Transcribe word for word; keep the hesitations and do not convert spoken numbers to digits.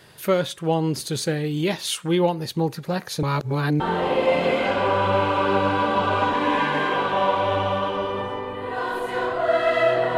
first ones to say, yes, we want this multiplex. And